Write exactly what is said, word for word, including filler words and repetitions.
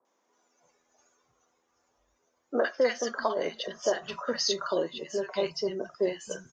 Macpherson College and Saint John Christian College is located in Macpherson.